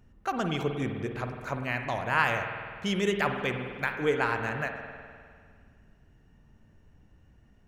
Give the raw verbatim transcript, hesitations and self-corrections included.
ก็มันมีคนอื่นทำทำงานต่อได้อะพี่ไม่ได้จำเป็นณเวลานั้นน่ะ